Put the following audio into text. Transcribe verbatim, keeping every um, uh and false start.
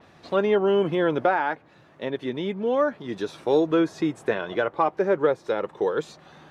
Plenty of room here in the back, and if you need more, you just fold those seats down. You got to pop the headrests out, of course,